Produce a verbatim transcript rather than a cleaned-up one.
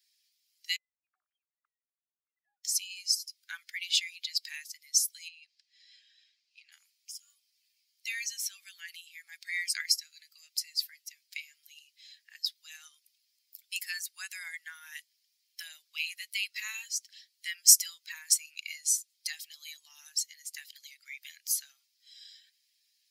Deceased, I'm pretty sure he just passed in his sleep, you know, so there is a silver lining here. My prayers are still going to go up to his friends and family as well, because whether or not the way that they passed, them still passing is definitely a loss, and it's definitely a grievance. So